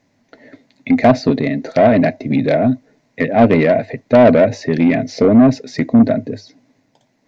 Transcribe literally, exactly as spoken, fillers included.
En caso de entrar en actividad, el área afectada serían zonas circundantes.